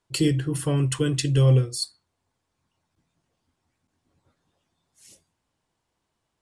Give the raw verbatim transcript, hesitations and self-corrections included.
Kid who found twenty dollars.